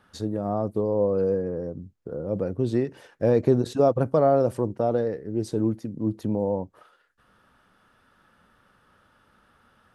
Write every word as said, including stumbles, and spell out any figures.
segnato, e, eh, vabbè, così, eh, che si doveva preparare ad affrontare invece l'ulti- l'ultimo